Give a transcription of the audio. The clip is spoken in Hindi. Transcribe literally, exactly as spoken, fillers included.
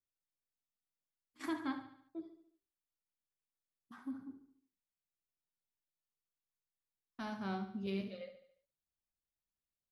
हाँ हाँ, ये है।